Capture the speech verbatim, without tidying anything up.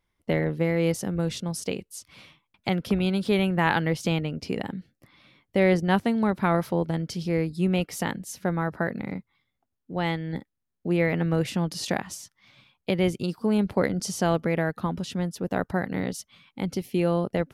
their various emotional states, and communicating that understanding to them. There is nothing more powerful than to hear "you make sense" from our partner when we are in emotional distress. It is equally important to celebrate our accomplishments with our partners and to feel their